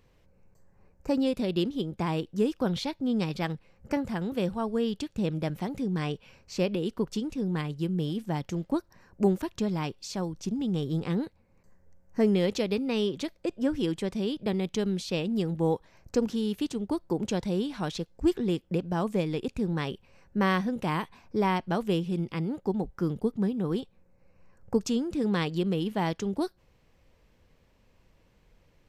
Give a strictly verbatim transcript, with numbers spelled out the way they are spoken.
Theo như thời điểm hiện tại, giới quan sát nghi ngại rằng căng thẳng về Huawei trước thềm đàm phán thương mại sẽ đẩy cuộc chiến thương mại giữa Mỹ và Trung Quốc bùng phát trở lại sau chín mươi ngày yên ắng. Hơn nữa, cho đến nay, rất ít dấu hiệu cho thấy Donald Trump sẽ nhượng bộ, trong khi phía Trung Quốc cũng cho thấy họ sẽ quyết liệt để bảo vệ lợi ích thương mại, mà hơn cả là bảo vệ hình ảnh của một cường quốc mới nổi. Cuộc chiến thương mại giữa Mỹ và Trung Quốc